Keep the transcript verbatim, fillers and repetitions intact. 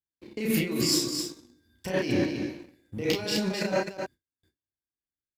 if use. thirty. Declaration by the